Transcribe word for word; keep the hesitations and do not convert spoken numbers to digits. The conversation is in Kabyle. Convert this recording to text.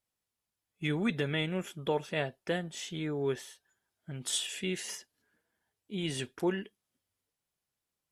Yuwi-d amaynut ddurt iɛeddan s yiwet n tseffift i izewwel.